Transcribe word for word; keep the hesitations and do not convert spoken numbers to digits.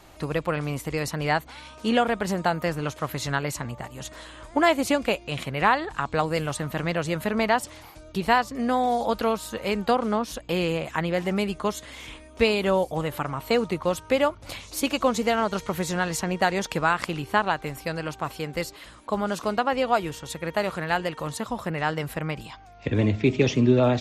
octubre por el Ministerio de Sanidad y los representantes de los profesionales sanitarios. Una decisión que, en general, aplauden los enfermeros y enfermeras, quizás no otros entornos eh, a nivel de médicos, pero o de farmacéuticos, pero sí que consideran otros profesionales sanitarios que va a agilizar la atención de los pacientes, como nos contaba Diego Ayuso, secretario general del Consejo General de Enfermería. El beneficio, sin duda,